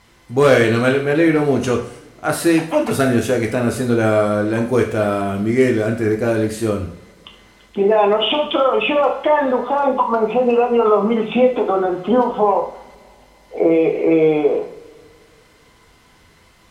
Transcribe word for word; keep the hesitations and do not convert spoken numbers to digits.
Bueno, me, me alegro mucho. ¿Hace cuántos años ya que están haciendo la, la encuesta, Miguel, antes de cada elección? Mirá, nosotros, yo acá en Luján comencé en el año dos mil siete con el triunfo eh, eh,